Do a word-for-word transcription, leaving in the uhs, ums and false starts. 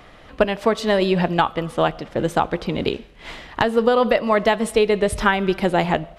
But unfortunately, you have not been selected for this opportunity. I was a little bit more devastated this time because I had